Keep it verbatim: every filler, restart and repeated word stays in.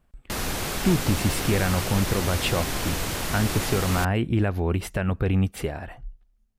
Tutti si schierano contro Baciocchi, anche se ormai i lavori stanno per iniziare.